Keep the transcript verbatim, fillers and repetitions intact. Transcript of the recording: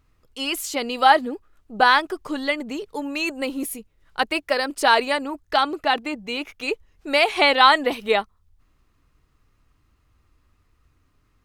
ਇਸ ਸ਼ਨੀਵਾਰ ਨੂੰ ਬੈਂਕ ਖੁੱਲ੍ਹਣ ਦੀ ਉਮੀਦ ਨਹੀਂ ਸੀ ਅਤੇ ਕਰਮਚਾਰੀਆਂ ਨੂੰ ਕੰਮ ਕਰਦੇ ਦੇਖ ਕੇ ਮੈਂ ਹੈਰਾਨ ਰਹਿ ਗਿਆ।